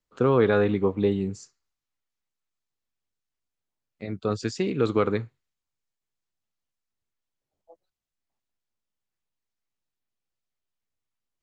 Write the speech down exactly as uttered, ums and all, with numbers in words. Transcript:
otro era de League of Legends. Entonces sí, los guardé.